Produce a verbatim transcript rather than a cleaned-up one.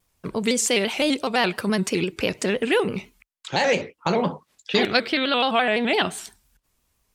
Och vi säger hej och välkommen till Peter Rung. Hej, hallå. Kul. Vad kul att ha dig med oss.